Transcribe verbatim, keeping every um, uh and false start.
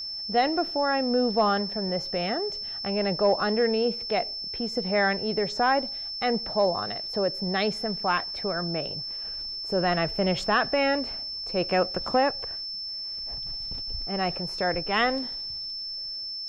Then before I move on from this band, I'm going to go underneath, get a piece of hair on either side, and pull on it so it's nice and flat to our mane. So then I finish that band, take out the clip, and I can start again,